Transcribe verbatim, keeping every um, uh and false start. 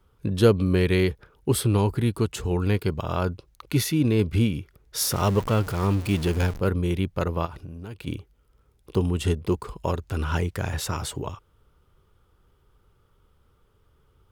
जब मेरे उस नौकरी को छोड़ने के बाद किसी ने भी साबका काम की जगह पर मेरी परवाह न की तो मुझे दुख और तन्हाई का एहसास हुआ।